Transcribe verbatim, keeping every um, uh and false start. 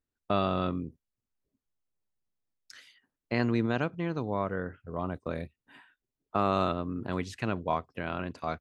Um, and we met up near the water, ironically. Um, and we just kind of walked around and talked